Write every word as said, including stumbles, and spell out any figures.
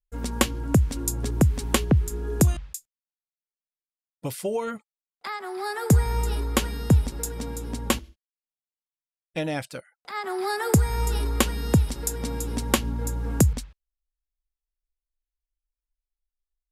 Before I don't wanna wait. And after I don't wanna wait.